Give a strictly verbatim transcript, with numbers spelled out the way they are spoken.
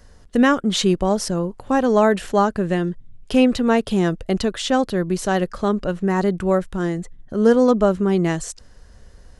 The mountain sheep also, quite a large flock of them, came to my camp and took shelter beside a clump of matted dwarf pines a little above my nest.